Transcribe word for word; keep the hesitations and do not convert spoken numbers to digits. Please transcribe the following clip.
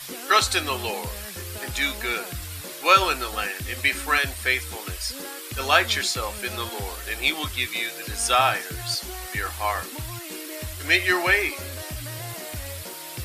Trust in the Lord, and do good. Dwell in the land, and befriend faithfulness. Delight yourself in the Lord, and he will give you the desires of your heart. Commit your ways